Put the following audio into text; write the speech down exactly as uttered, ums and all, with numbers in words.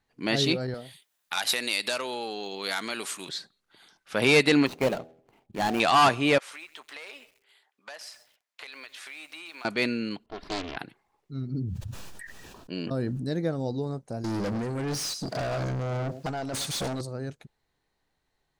ماشي، ايوه ايوه. عشان يقدروا يعملوا فلوس. فهي دي المشكلة. يعني اه هي فري تو بلاي، بس كلمة فري دي ما بين قوسين يعني. م- مم. طيب نرجع لموضوعنا بتاع الميموريز. آه، انا عن نفسي وانا صغير